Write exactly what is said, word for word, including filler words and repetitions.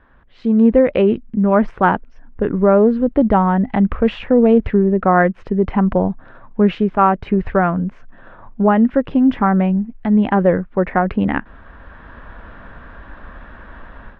She neither ate nor slept, but rose with the dawn and pushed her way through the guards to the temple, where she saw two thrones, one for King Charming and the other for Troutina.